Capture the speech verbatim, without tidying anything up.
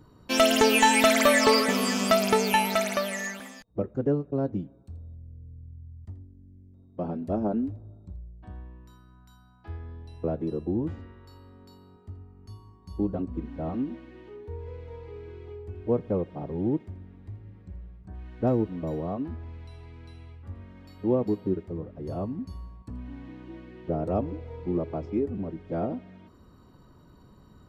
Perkedel keladi. Bahan-bahan: keladi rebus, udang pindang, wortel parut, daun bawang, dua butir telur ayam, garam, gula pasir, merica,